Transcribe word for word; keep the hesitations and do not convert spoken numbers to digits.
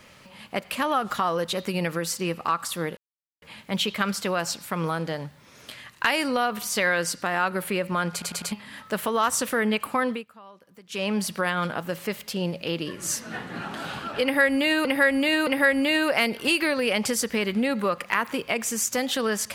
at Kellogg College at the University of Oxford, and she comes to us from London. I loved Sarah's biography of Montaigne. The philosopher Nick Hornby called the James Brown of the fifteen eighties. In her new, in her new, in her new and eagerly anticipated new book, At the Existentialist